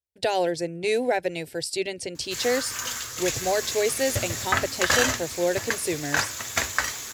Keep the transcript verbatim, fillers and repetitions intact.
dollars in new revenue for students and teachers, with more choices and competition for Florida consumers.